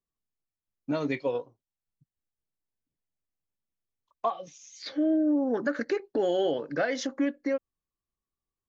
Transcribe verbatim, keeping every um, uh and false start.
なので、こう、あ、そう、なんか結構、外食って